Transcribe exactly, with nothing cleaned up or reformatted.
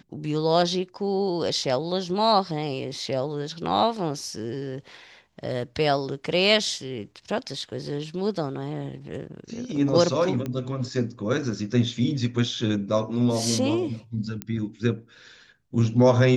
O biológico, as células morrem, as células renovam-se, a pele cresce, pronto, as coisas mudam, não é? Sim, O e não só, e corpo, vão acontecendo coisas, e tens filhos, e depois, eh, de al- num algum, sim, algum desafio, por exemplo, os morrem